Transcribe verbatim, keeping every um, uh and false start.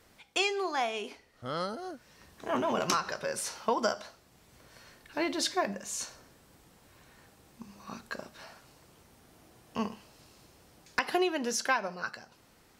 Inlay. Huh? I don't know what a mock-up is. Hold up. How do you describe this? Mock-up. Mm. I couldn't even describe a mock-up.